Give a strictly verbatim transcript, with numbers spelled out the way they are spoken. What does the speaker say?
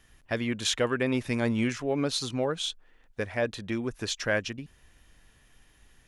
Have you discovered anything unusual, Missus Morris, that had to do with this tragedy?